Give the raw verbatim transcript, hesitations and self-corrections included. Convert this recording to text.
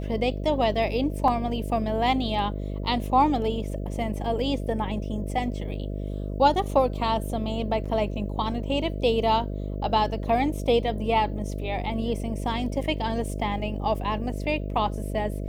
predict the weather informally for millennia and formally since at least the nineteenth century. Weather forecasts are made by collecting quantitative data about the current state of the atmosphere and using scientific understanding of atmospheric processes